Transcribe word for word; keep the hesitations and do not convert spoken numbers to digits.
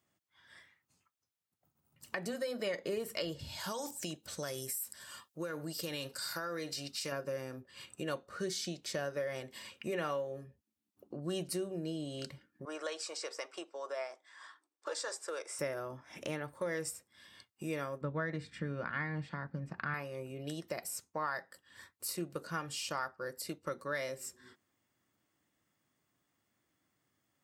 I do think there is a healthy place where we can encourage each other and, you know, push each other. And, you know, we do need relationships and people that push us to excel. And of course, you know, the word is true. Iron sharpens iron. You need that spark to become sharper, to progress.